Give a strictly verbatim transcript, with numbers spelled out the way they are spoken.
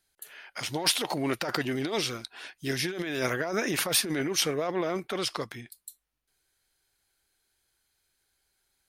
Es mostra com una taca lluminosa, lleugerament allargada i fàcilment observable amb telescopi.